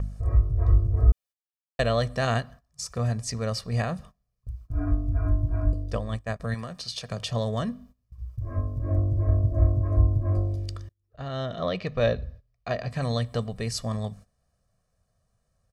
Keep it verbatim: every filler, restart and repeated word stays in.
I like that. Let's go ahead and see what else we have. Don't like that very much. Let's check out cello one. Uh, I like it, but I, I kind of like double bass one a little.